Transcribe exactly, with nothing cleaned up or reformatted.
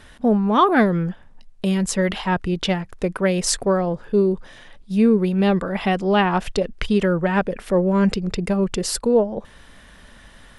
"Oh, Marm," answered Happy Jack the Gray Squirrel, who, you remember, had laughed at Peter Rabbit for wanting to go to school.